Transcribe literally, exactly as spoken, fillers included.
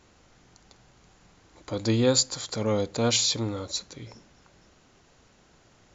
подъезд второй этаж семнадцатый